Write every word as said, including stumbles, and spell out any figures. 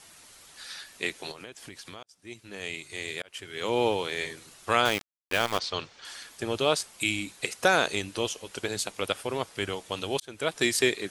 eh, como Netflix, Max, Disney, eh, H B O, eh, Prime, Amazon. Tengo todas y está en dos o tres de esas plataformas, pero cuando vos entras te dice